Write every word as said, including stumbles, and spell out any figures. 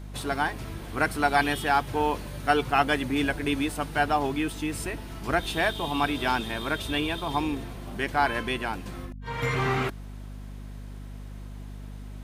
लगाएं। वृक्ष लगाने से आपको कल कागज़ भी, लकड़ी भी सब पैदा होगी उस चीज़ से। वृक्ष है तो हमारी जान है, वृक्ष नहीं है तो हम बेकार है, बेजान है।